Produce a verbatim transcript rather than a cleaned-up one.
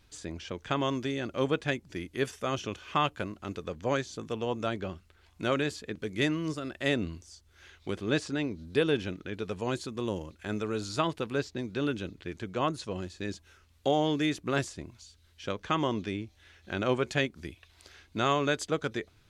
blessing shall come on thee and overtake thee, if thou shalt hearken unto the voice of the Lord thy God. Notice, it begins and ends with listening diligently to the voice of the Lord. And the result of listening diligently to God's voice is all these blessings shall come on thee and overtake thee. Now let's look at the